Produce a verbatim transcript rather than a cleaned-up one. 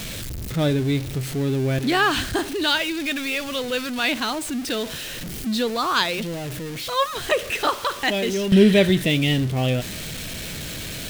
Probably the week before the wedding. Yeah, I'm not even going to be able to live in my house until July. July first. Oh my god. But you'll move everything in probably like